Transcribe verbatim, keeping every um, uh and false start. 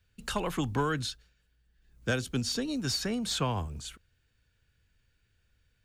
colorful birds that has been singing the same songs